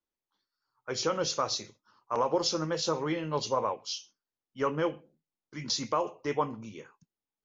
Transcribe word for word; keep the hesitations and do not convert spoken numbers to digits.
Això no és fàcil. A la borsa només s'arruïnen els babaus, i el meu principal té bon guia.